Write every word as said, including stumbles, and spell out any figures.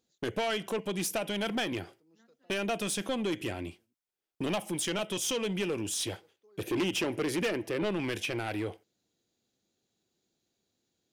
E poi il colpo di Stato in Armenia. È andato secondo i piani. Non ha funzionato solo in Bielorussia, perché lì c'è un presidente e non un mercenario.